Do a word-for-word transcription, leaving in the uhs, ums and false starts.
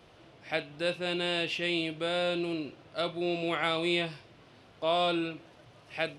حدثنا شيبان أبو معاوية قال حد